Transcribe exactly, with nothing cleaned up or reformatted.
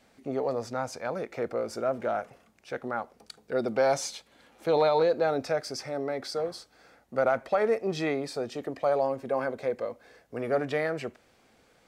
You can get one of those nice Elliott capos that I've got. Check them out. They're the best. Phil Elliott down in Texas hand makes those. But I played it in G so that you can play along if you don't have a capo. When you go to jams, you're